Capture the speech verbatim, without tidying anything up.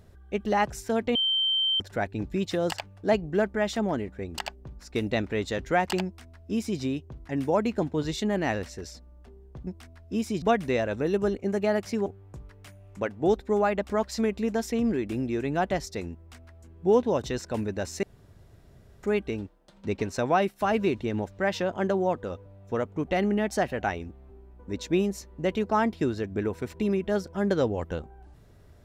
It lacks certain tracking features like blood pressure monitoring, skin temperature tracking, E C G, and body composition analysis. E C G, but they are available in the Galaxy Watch. But both provide approximately the same reading during our testing. Both watches come with the same rating. They can survive five A T M of pressure underwater for up to ten minutes at a time, which means that you can't use it below fifty meters under the water.